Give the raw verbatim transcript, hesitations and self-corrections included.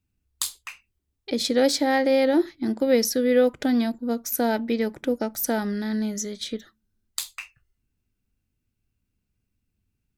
Ekiro kya leero enkuba esuubirwa okutonnya okuva ku ssaawa bbiri okutuuka ku ssaawa munaana ez'ekiro.